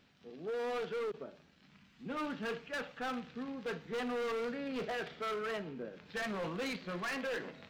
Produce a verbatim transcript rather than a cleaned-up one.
The war's over. News has just come through that General Lee has surrendered. General Lee surrendered?